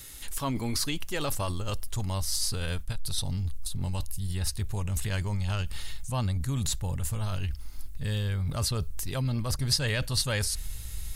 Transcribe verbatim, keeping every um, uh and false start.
framgångsrikt i alla fall att Thomas Pettersson, som har varit gäst i podden flera gånger här, vann en guldspade för det här. Eh, alltså ett, ja men vad ska vi säga, ett av Sveriges